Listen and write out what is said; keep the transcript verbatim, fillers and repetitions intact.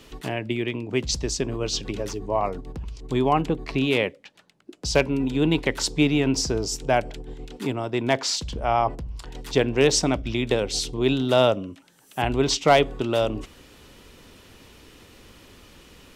uh, during which this university has evolved. We want to create certain unique experiences that, you know, the next uh, generation of leaders will learn and will strive to learn